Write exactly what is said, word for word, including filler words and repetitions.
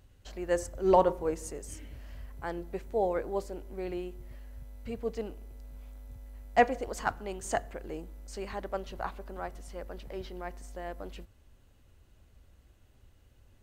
Actually, there's a lot of voices, and before it wasn't really, people didn't, everything was happening separately. So you had a bunch of African writers here, a bunch of Asian writers there, a bunch of